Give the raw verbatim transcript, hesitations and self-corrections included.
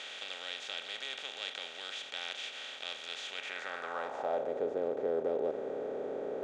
on the right side. Maybe I put like a worse batch of the switches on the right side because they don't care about left.